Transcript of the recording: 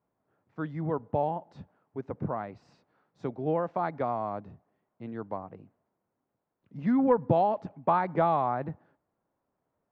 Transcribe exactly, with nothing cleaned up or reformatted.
For you were bought with a price, so glorify God in your body. You were bought by God